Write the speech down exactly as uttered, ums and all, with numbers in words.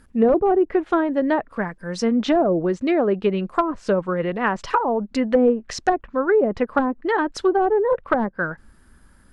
Nobody could find the nutcrackers, and Joe was nearly getting cross over it and asked how did they expect Maria to crack nuts without a nutcracker.